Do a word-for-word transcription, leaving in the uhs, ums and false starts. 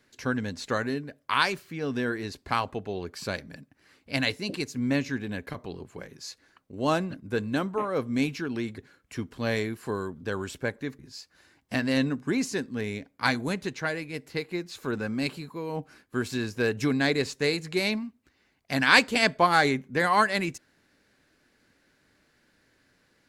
tournament started, I feel there is palpable excitement. And I think it's measured in a couple of ways. One, the number of Major League to play for their respective. And then recently, I went to try to get tickets for the Mexico versus the United States game. And I can't buy, there aren't any. T-